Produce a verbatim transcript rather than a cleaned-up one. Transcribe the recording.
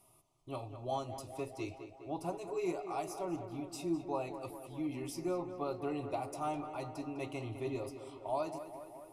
you know, one to fifty. Well, technically, I started YouTube like a few years ago, but during that time, I didn't make any videos. All I did